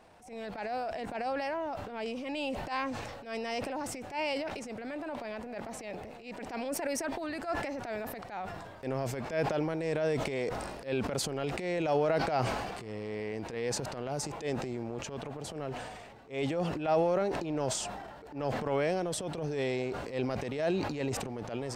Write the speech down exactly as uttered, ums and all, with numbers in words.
Sin el paro, el paro obrero no hay higienistas, no hay nadie que los asista a ellos y simplemente no pueden atender pacientes. Y prestamos un servicio al público que se está viendo afectado. Nos afecta de tal manera de que el personal que labora acá, que entre esos están las asistentes y mucho otro personal, ellos laboran y nos, nos proveen a nosotros de el material y el instrumental necesario.